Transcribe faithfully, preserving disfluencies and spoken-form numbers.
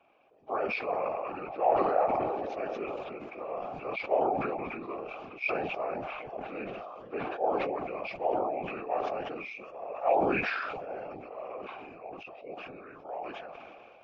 branch uh, the other half of the fact that, that uh, the spotter will be able to do the, the same thing the big cars would. Uh, spotter will do, I think, is uh, outreach, and uh, you know, it's a whole community of Raleigh County.